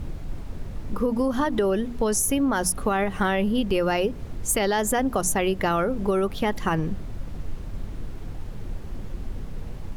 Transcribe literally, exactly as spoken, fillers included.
ঘুগুহা দৌল পশ্চিম মাছখোৱাৰ হাৰহি দেৱাই চেলাজান কছাৰী গাঁৱৰ গৰখীয়া থান